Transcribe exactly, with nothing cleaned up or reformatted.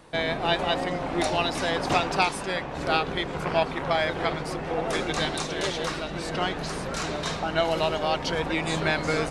Uh, I, I think we'd want to say it's fantastic that people from Occupy have come and supported the demonstrations and the strikes. I know a lot of our trade union members